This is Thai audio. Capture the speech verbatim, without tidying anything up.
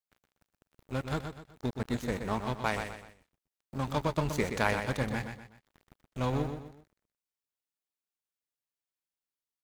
แล้วถ้ากูปฏิเสธน้องเข้าไปน้องเขาก็ต้องเสียใจเข้าใจไหมแล้ว